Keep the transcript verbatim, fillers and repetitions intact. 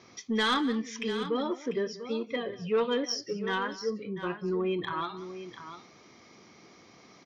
Namensgeber für das Peter-Joris-Gymnasium in Bad Neuenahr.